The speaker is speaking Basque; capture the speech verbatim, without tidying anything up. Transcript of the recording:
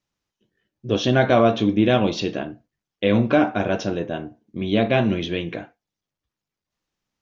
Dozenaka batzuk dira goizetan, ehunka arratsaldetan, milaka noizbehinka.